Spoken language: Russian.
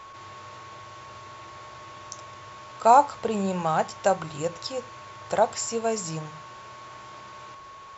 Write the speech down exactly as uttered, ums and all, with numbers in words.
как принимать таблетки траксивозин